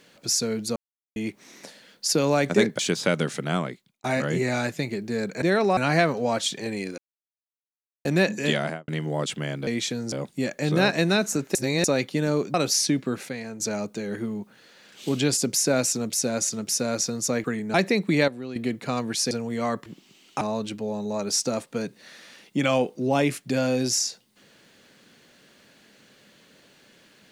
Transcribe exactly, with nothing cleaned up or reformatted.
episodes already. So like, I think they just had their finale. I right? yeah, I think it did. There are a lot, and I haven't watched any of them. And that yeah, and, I haven't even watched Manda. So, yeah, and so. that and that's the thing. It's like, you know, a lot of super fans out there who will just obsess and obsess and obsess, and it's like pretty. I think we have really good conversations, and we are knowledgeable on a lot of stuff. But you know, life does